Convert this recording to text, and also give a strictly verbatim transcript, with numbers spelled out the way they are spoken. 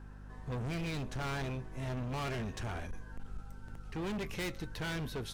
Bohemian time, and modern time. To indicate the times of